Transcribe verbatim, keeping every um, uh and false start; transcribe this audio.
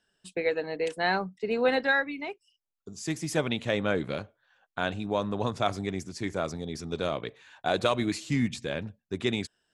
bigger than it is now. Did he win a Derby, Nick? sixty-seven he came over, and he won the one thousand guineas, the two thousand guineas, and the Derby. Uh, Derby was huge then. The guineas